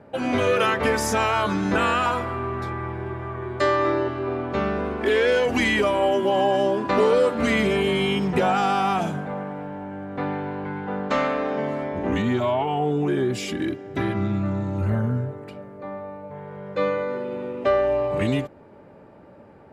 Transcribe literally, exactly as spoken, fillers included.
But I guess I'm not. Yeah, we all want what we ain't got. We all wish it didn't hurt. We need